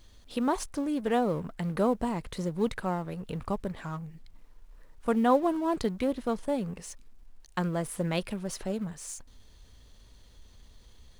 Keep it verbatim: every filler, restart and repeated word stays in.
He must leave Rome and go back to the wood carving in Copenhagen, for no one wanted beautiful things unless the maker was famous.